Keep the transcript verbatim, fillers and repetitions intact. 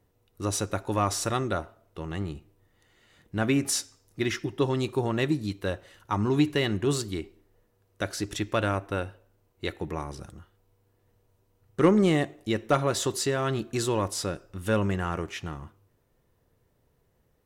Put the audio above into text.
Zase taková sranda to není. Navíc, když u toho nikoho nevidíte a mluvíte jen do zdi, tak si připadáte jako blázen. Pro mě je tahle sociální izolace velmi náročná.